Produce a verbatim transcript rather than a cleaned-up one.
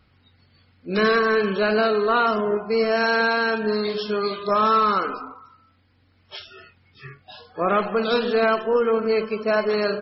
ما أنزل الله بها من سلطان. ورب العزة يقول في كتابه